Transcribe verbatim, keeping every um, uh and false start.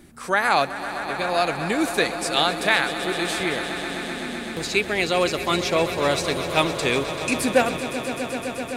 Crowd, they've got a lot of new things on tap for this year. Well, Sebring is always a fun show for us to come to. It's about